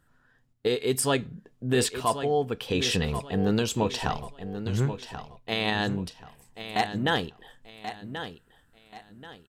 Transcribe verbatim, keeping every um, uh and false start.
It's like this couple like vacationing, couple and then there's motel, and then there's mm-hmm. motel, and, and at night, at night, at night,